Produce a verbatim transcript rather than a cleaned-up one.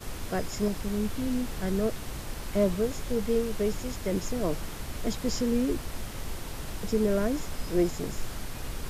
But Singaporean teens are not averse to being racist themselves, especially generalized racists.